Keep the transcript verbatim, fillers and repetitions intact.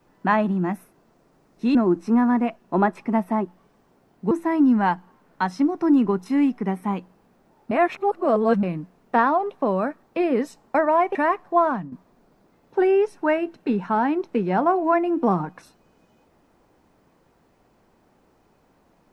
参ります。キーの内側でお待ちください。ご際には足元にご注意ください。Mershlogolodin bound for is arrive track one. Please wait behind the yellow warning blocks.